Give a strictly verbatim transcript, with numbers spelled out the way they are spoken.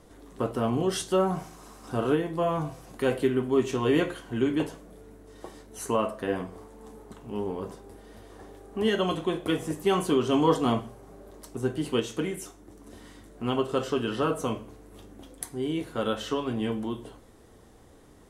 Потому что рыба, как и любой человек, любит сладкое. Вот. Ну, я думаю, такой консистенции уже можно запихивать шприц. Она будет хорошо держаться. И хорошо на нее будут